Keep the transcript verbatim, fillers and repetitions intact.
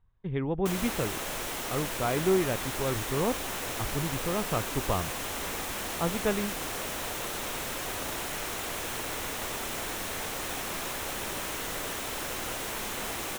হেৰুৱাব নিবিচাৰোঁ আৰু কাইলৈ ৰাতিপুৱাৰ ভিতৰত আপুনি বিচৰা চাৰ্টটো পাম। আজিকালি